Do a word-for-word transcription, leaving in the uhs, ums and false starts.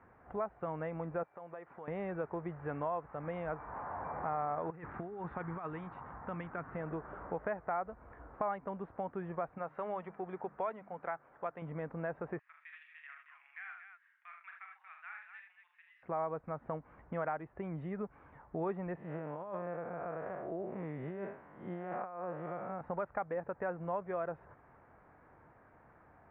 população, né? Imunização da influenza, covid dezenove também, as, a, o reforço, a bivalente também está sendo ofertada. Falar então dos pontos de vacinação onde o público pode encontrar o atendimento nessa sexta-feira de feriado prolongado. Para começar por rodar, né, como você disse, lá a vacinação em horário estendido. Hoje, nesse dia, e a vacinação vai ficar aberta até as nove horas